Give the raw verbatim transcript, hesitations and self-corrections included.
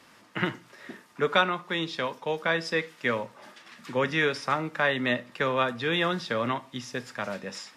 ルカの福音書公開説教ごじゅうさんかいめ、今日はじゅうよん章の一節からです。